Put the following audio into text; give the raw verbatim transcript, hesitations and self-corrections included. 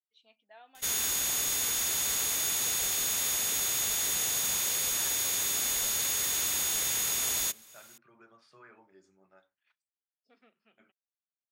Tinha que dar uma... Quem sabe o problema sou eu mesmo, né?